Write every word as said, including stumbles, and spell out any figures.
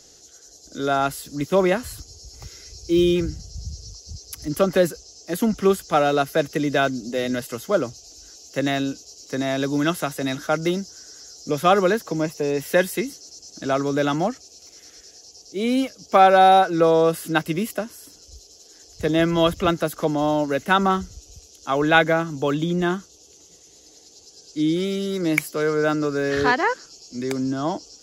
las rizobias, y entonces es un plus para la fertilidad de nuestro suelo, tener, tener leguminosas en el jardín. Los árboles como este cercis, el árbol del amor. Y para los nativistas tenemos plantas como retama, aulaga, bolina. Y me estoy olvidando de... ¿Jara? De un no.